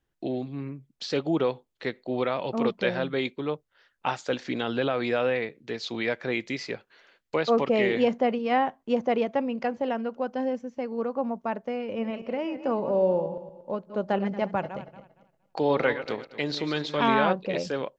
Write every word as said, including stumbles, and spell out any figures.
un seguro que cubra o Ok, proteja el vehículo hasta el final de la vida de, de su vida crediticia. Pues ok. porque ¿Y estaría, y estaría también cancelando cuotas de ese seguro como parte en el crédito o, o totalmente aparte? correcto, en su Ah, mensualidad ok. ese va-